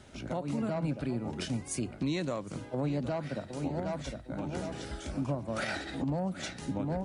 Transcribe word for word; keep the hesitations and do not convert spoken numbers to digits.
Popularni priručnici. Nije dobro. Ovo je dobro. Ovo je dobro. Govora. Moć. Moć.